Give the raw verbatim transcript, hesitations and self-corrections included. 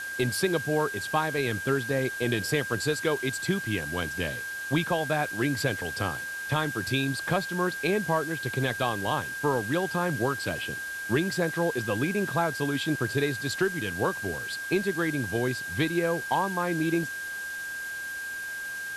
In Singapore, it's five A M Thursday, and in San Francisco, it's two P M Wednesday. We call that RingCentral time. Time for teams, customers, and partners to connect online for a real-time work session. RingCentral is the leading cloud solution for today's distributed workforce, integrating voice, video, online meetings,